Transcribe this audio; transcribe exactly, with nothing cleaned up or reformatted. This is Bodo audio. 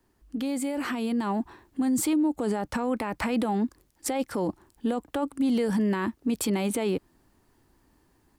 गेजेर हायेनाव मोनसे मख'जाथाव दाथाय दं, जायखौ लकतक बिलो होनना मिथिनाय जायो।